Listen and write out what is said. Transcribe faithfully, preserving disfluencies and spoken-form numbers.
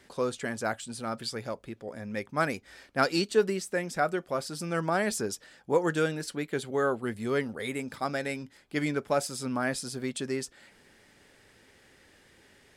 close transactions and obviously help people and make money. Now, each of these things have their pluses and their minuses. What we're doing this week is we're reviewing, rating, commenting, giving you the pluses and minuses of each of these.